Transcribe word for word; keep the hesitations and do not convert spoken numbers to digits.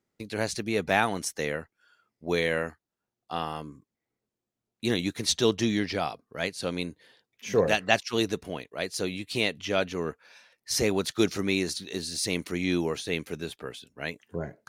I think there has to be a balance there where, um, you know, you can still do your job, right? So, I mean, sure, that that's really the point, right? So you can't judge or say what's good for me is is the same for you or same for this person, right? Right.